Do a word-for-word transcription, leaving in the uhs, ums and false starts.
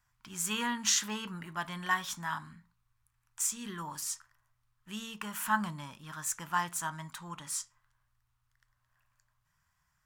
Die Seelen schweben über den Leichnam, ziellos, wie Gefangene ihres gewaltsamen Todes.